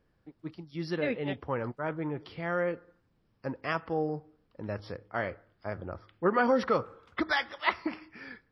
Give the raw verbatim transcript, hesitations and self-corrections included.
We can use it at any point. I'm grabbing a carrot, an apple, and that's it. All right, I have enough. Where'd my horse go? Come back, come back!